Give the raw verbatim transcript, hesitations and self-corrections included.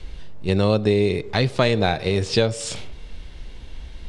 You know, they I find that it's just